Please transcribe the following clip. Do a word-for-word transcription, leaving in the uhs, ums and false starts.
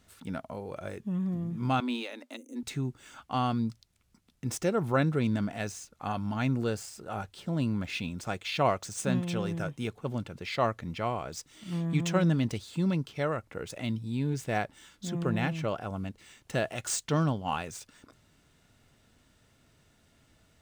you know, uh, mm-hmm. mummy, and, and, and to um, instead of rendering them as uh, mindless uh, killing machines like sharks, essentially mm-hmm. the, the equivalent of the shark in Jaws, mm-hmm. you turn them into human characters and use that supernatural mm-hmm. element to externalize